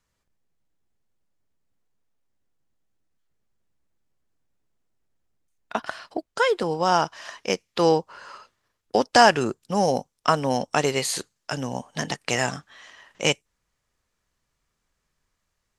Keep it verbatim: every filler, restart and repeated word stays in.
あ、北海道は、えっと、小樽の、あの、あれです。あの、なんだっけな。え、